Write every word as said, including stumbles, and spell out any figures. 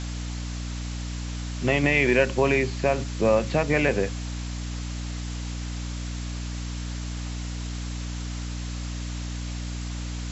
नहीं नहीं, विराट कोहली इस साल अच्छा खेले थे।